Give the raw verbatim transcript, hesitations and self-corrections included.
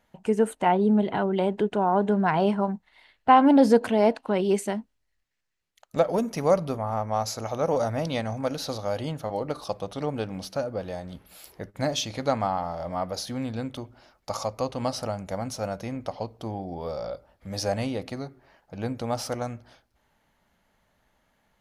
تركزوا في تعليم الأولاد وتقعدوا معاهم، تعملوا ذكريات كويسة. لا وانتي برضو مع مع الحضار وامان، يعني هما لسه صغيرين، فبقولك خططي لهم للمستقبل يعني. اتناقشي كده مع مع بسيوني اللي انتوا تخططوا مثلا كمان سنتين تحطوا آه، ميزانية كده، اللي انتوا مثلا